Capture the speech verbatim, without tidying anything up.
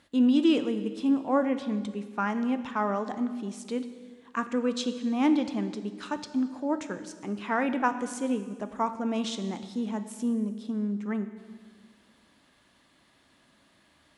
Immediately the king ordered him to be finely apparelled and feasted, after which he commanded him to be cut in quarters and carried about the city with the proclamation that he had seen the king drink.